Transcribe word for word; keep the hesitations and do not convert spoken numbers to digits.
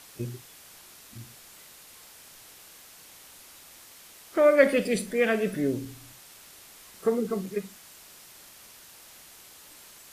Cosa che ti ispira di più? Come, come-